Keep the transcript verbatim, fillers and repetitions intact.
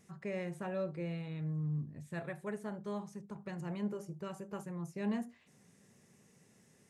que es algo que mm, se refuerzan todos estos pensamientos y todas estas emociones